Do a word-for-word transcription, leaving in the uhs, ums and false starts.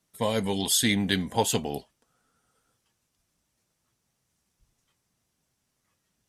Survival seemed impossible.